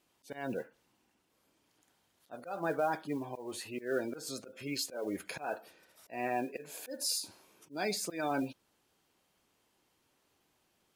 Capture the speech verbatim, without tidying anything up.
Sander. I've got my vacuum hose here, and this is the piece that we've cut, and it fits nicely on